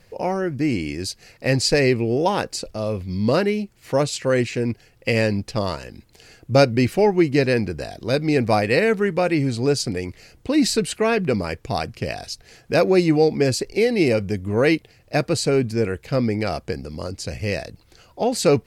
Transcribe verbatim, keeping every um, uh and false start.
R Vs and save lots of money, frustration, and time. But before we get into that, let me invite everybody who's listening, please subscribe to my podcast. That way you won't miss any of the great episodes that are coming up in the months ahead. Also,